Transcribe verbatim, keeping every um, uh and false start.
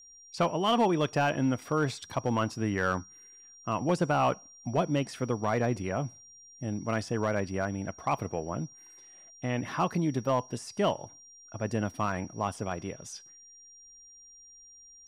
So a lot of what we looked at in the first couple months of the year uh, was about what makes for the right idea. And when I say right idea, I mean a profitable one. And how can you develop the skill of identifying lots of ideas?